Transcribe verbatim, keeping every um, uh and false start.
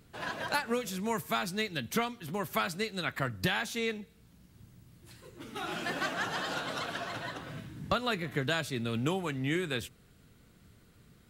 That roach is more fascinating than Trump, is more fascinating than a Kardashian. Unlike a Kardashian, though, no one knew this.